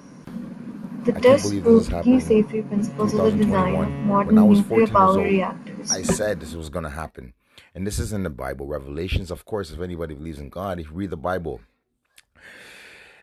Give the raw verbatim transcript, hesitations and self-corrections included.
The test proved key safety principles of the design of modern nuclear power reactors. I said this was going to happen. And this is in the Bible, Revelations. Of course, if anybody believes in God, if you read the Bible,